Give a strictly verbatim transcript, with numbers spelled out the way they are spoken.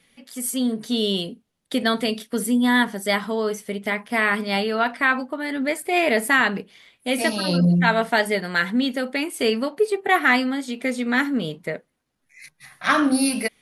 que sim, que, que não tem que cozinhar, fazer arroz, fritar carne, aí eu acabo comendo besteira, sabe? E aí, você falou que Sim. tava fazendo marmita, eu pensei, vou pedir pra Rai umas dicas de marmita. Amiga.